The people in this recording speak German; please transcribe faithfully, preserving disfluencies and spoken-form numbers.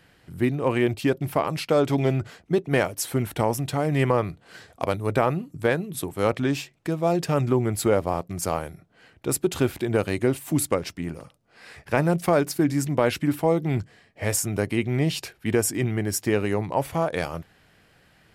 gewinnorientierten Veranstaltungen mit mehr als fünftausend Teilnehmern. Aber nur dann, wenn, so wörtlich, Gewalthandlungen zu erwarten seien. Das betrifft in der Regel Fußballspiele. Rheinland-Pfalz will diesem Beispiel folgen, Hessen dagegen nicht, wie das Innenministerium auf H R